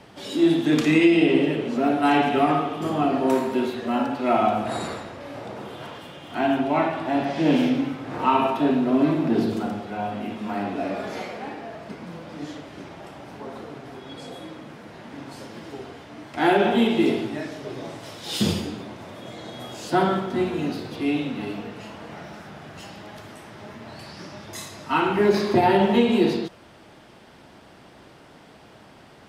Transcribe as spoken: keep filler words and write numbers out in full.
is the day when I don't know about this mantra and what happened after knowing this mantra in my life. Every day, something is changing. Understanding is